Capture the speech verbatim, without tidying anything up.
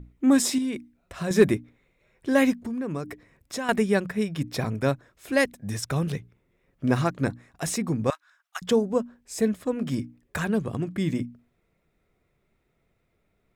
ꯃꯁꯤ ꯊꯥꯖꯗꯦ! ꯂꯥꯏꯔꯤꯛ ꯄꯨꯝꯅꯃꯛ ꯆꯥꯗ ꯌꯥꯡꯈꯩꯒꯤ ꯆꯥꯡꯗ ꯐ꯭ꯂꯦꯠ ꯗꯤꯁꯀꯥꯎꯟꯠ ꯂꯩ꯫ ꯅꯍꯥꯛꯅ ꯑꯁꯤꯒꯨꯝꯕ ꯑꯆꯧꯕ ꯁꯦꯟꯐꯝꯒꯤ ꯀꯥꯟꯅꯕ ꯑꯃ ꯄꯤꯔꯤ꯫